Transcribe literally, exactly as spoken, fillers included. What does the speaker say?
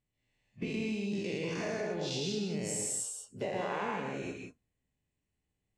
Be a genius that I